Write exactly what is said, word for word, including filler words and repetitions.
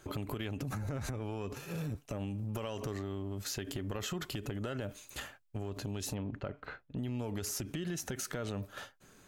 конкурентам. Вот. Там брал тоже всякие брошюрки и так далее. Вот, и мы с ним так немного сцепились, так скажем.